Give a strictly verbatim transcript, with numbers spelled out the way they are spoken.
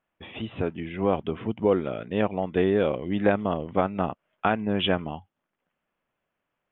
fils du joueur de football néerlandais Willem van Hanegem.